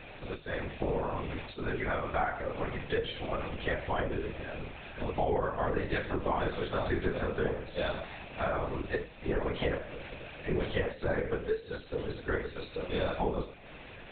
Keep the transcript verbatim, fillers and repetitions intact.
the same forum, so that you have a backup when you ditch one and can't find it again? Or are they different files or two different things? Yeah. Um, it, you know, we can't, we can't say, but this system is a great system. Yeah. All those